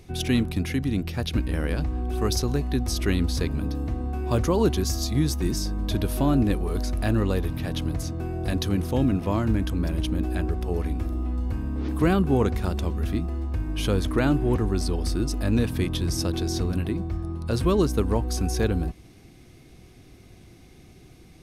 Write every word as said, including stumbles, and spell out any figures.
stream contributing catchment area for a selected stream segment. Hydrologists use this to define networks and related catchments and to inform environmental management and reporting. Groundwater cartography shows groundwater resources and their features such as salinity, as well as the rocks and sediment.